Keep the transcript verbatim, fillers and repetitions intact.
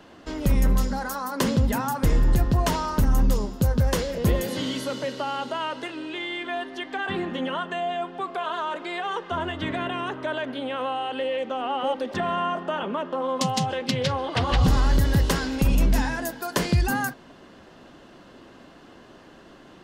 पिता दा दिल्ली विच करिंदियां दे उपकार गया तन जिगरा कलगियां वाले दा पुत चार धर्म तो वार गया